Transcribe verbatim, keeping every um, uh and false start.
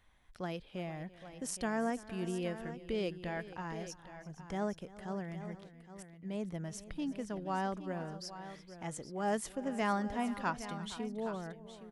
Light hair, the star-like beauty of her big dark eyes, with delicate color in her cheeks, made them as pink as a wild rose, as it was for the Valentine costume she wore.